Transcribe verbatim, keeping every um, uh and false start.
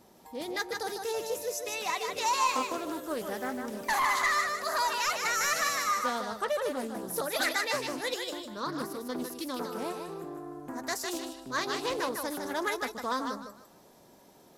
連絡取り提出してやりてー。心の声だだ漏れ。ああ、もうやだ。じゃあ別れればいいの。それはダメ、無理。なんでそんなに好きなわけ？私、前に変なおっさんに絡まれたことあんの。